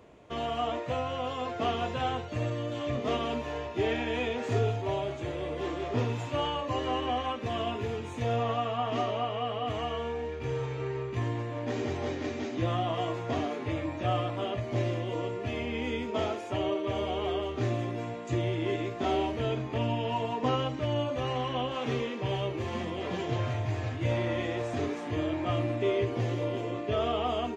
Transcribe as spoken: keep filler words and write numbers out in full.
Yesus menantimu dan